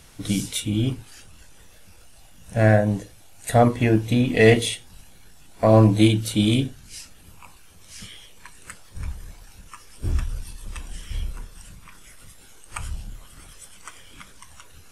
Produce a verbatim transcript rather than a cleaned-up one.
dt and compute dh on dt